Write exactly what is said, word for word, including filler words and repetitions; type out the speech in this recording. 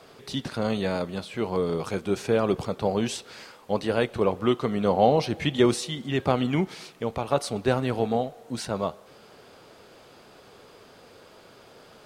Titre, hein, il y a bien sûr euh, Rêve de fer, Le Printemps russe, en direct, ou alors Bleu comme une orange. Et puis il y a aussi Il est parmi nous, et on parlera de son dernier roman, Oussama.